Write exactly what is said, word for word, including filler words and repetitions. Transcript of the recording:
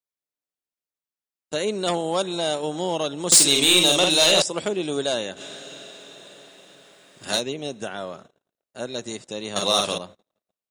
فإنه ولى أمور المسلمين من لا يصلح للولاية. هذه من الدعاوى التي يفتريها الرافضة.